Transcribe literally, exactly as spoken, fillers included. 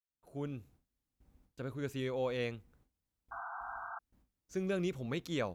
คุณจะไปคุยกับ ซี อี โอ เองซึ่งเรื่องนี้ผมไม่เกี่ยว